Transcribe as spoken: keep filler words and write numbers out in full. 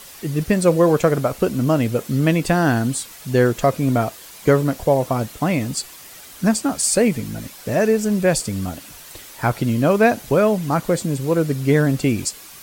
it depends on where we're talking about putting the money, but many times they're talking about government qualified plans, and that's not saving money. That is investing money. How can you know that? Well, my question is, what are the guarantees?